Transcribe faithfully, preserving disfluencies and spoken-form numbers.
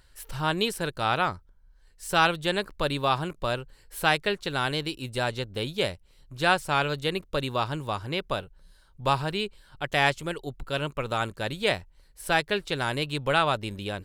स्थानी सरकारां सार्वजनक परिवहन पर साइकल चलाने दी इजाज़त देइयै जां सार्वजनक परिवहन वाहनें पर बाहरी अटैचमेंट उपकरण प्रदान करियै साइकल चलाने गी बढ़ावा दिंदियां न।